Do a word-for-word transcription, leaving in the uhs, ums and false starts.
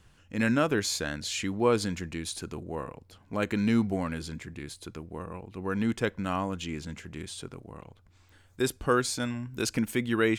In another sense, she was introduced to the world, like a newborn is introduced to the world, or where new technology is introduced to the world. This person, this configuration